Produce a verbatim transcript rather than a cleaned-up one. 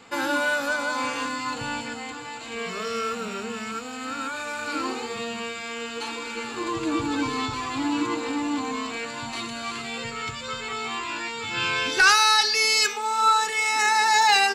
लाली मोरे